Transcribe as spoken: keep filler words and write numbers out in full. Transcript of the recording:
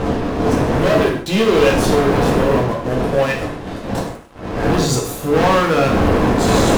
Another dealer that sold this boat on one point. And this is a Florida